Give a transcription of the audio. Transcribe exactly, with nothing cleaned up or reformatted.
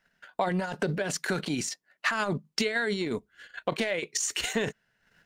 are not the best cookies. How dare you? Okay.